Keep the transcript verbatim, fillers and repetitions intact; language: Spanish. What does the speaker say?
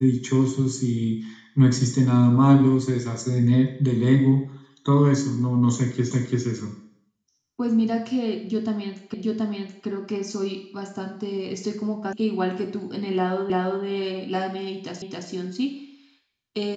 dichosos y no existe nada malo, se deshace de ne- del ego, todo eso, no, no sé qué es, qué es eso. Pues mira que yo también, yo también creo que soy bastante, estoy como casi que igual que tú en el lado, lado de la meditación, ¿sí?